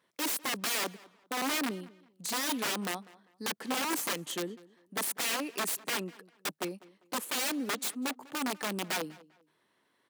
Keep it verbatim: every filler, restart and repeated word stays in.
ਇਸ ਤੋਂ ਬਾਅਦ ਉਨ੍ਹਾਂ ਨੇ ਜੈ Rama, Lucknow central, the sky is pink ਅਤੇ ਤੂਫ਼ਾਨ ਵਿੱਚ ਮੁੱਖ ਭੂਮਿਕਾ ਨਿਭਾਈ।